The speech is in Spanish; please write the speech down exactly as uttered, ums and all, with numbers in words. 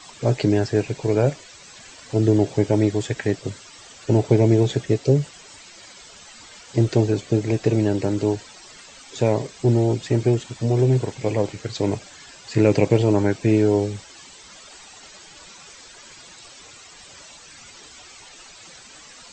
¿A qué me hace recordar? Cuando uno juega amigo secreto. Uno juega amigo secreto, entonces pues le terminan dando, o sea, uno siempre busca como lo mejor para la otra persona. Si la otra persona me pidió,